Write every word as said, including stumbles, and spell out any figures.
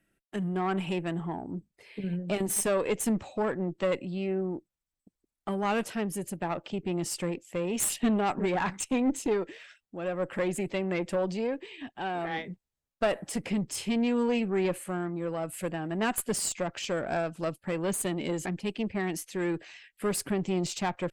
a non-haven home. Mm-hmm. And so it's important that you, a lot of times it's about keeping a straight face and not reacting to whatever crazy thing they told you. Um, right. But to continually reaffirm your love for them. And that's the structure of Love, Pray, Listen, is I'm taking parents through First Corinthians chapter